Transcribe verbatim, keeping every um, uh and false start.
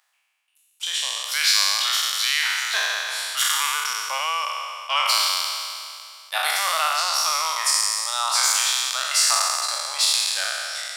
Přišla. Přišla. Já bych to rád chronologicky, to znamená, že to bude i s charakteristickou spíš,